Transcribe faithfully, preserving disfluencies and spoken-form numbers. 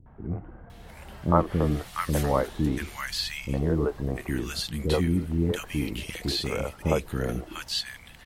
I'm from N Y C, and you're listening to W G X C, Hudson.